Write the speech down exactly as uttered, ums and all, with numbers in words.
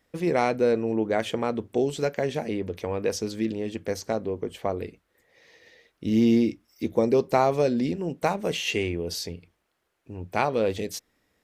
virada num lugar chamado Pouso da Cajaíba, que é uma dessas vilinhas de pescador que eu te falei. E, e quando eu tava ali, não tava cheio assim. Não tava, a gente.